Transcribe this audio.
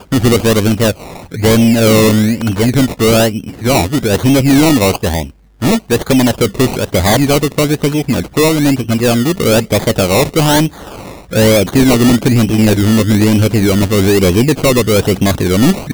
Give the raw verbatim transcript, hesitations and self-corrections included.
wie viel das war auf jeden Fall, denn ähm, Jenkins, der, ja gut, er hat hundert Millionen rausgehauen. Hm? Jetzt kann man auf der Push auf der Habenseite quasi versuchen, als Pro-Argument, und kann sagen, gut, äh, das hat er rausgehauen. Äh, als Gegenargument könnte man bringen, ja, die hundert Millionen hätte sie auch noch so oder so bezahlt, ob er das jetzt macht oder nicht.